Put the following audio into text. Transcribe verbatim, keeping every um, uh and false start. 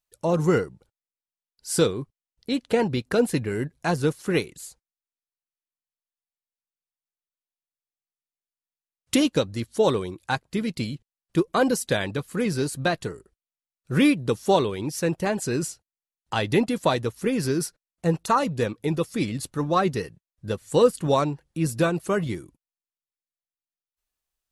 or verb. So, it can be considered as a phrase. Take up the following activity to understand the phrases better. Read the following sentences, identify the phrases and type them in the fields provided. The first one is done for you.